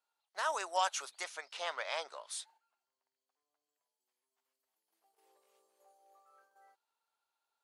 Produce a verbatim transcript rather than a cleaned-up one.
Now we watch with different camera angles.